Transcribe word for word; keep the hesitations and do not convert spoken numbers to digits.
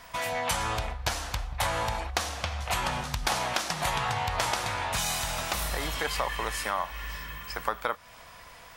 Aí o pessoal falou assim, ó, você pode